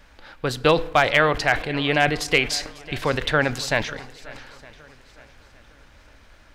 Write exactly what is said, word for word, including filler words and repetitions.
was built by Aerotech in the United States before the turn of the century.